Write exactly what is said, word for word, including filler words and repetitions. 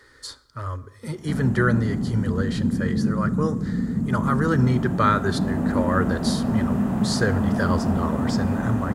Um, even during the accumulation phase, they're like, well, you know, I really need to buy this new car that's, you know, seventy thousand dollars. And I'm like,